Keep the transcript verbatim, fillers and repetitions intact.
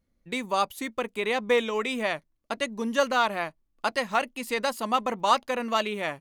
ਦੀ ਵਾਪਸੀ ਪ੍ਰਕਿਰਿਆ ਬੇਲੋੜੀ ਹੈ ਅਤੇ ਗੁੰਝਲਦਾਰ ਹੈ, ਅਤੇ ਹਰ ਕਿਸੇ ਦਾ ਸਮਾਂ ਬਰਬਾਦ ਕਰਨ ਵਾਲੀ ਹੈ।